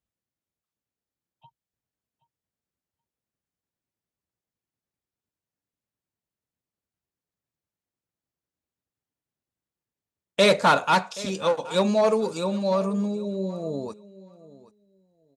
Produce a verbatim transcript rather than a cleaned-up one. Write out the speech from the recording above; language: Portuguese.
É, cara, aqui eu, eu moro, eu moro no